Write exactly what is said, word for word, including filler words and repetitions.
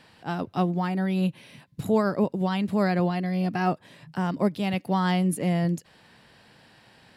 a, a winery pour, wine pour at a winery about um, organic wines and